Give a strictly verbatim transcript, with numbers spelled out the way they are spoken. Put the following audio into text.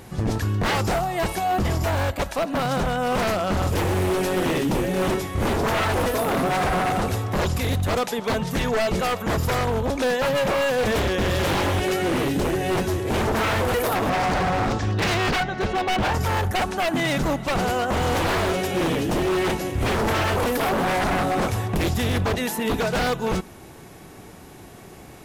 Papa ya fone wa kafama Oki chora pivanti wa kabla faume Ina tu sama na kamna likupa Iji badi sigaragu